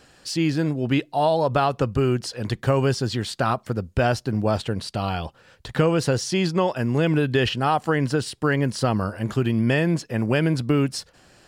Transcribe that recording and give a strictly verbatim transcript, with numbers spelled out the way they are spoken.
season will be all about the boots, and Tecovas is your stop for the best in Western style. Tecovas has seasonal and limited edition offerings this spring and summer, including men's and women's boots,